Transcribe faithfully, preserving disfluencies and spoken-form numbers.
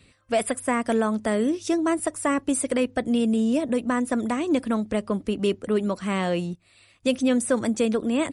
Vẽ sắc xa còn lòng tới, dương ban sắc xa pi sắc đầy bật nia ní, đôi ban xâm đáy nơiក្នុងព្រះគម្ពីរបេបរួចមកហើយ យើងខ្ញុំសូមអញ្ជើញលោកអ្នក